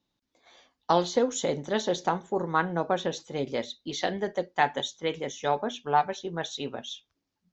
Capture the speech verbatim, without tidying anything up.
Els seus centres estan formant noves estrelles i s'han detectat estrelles joves blaves i massives.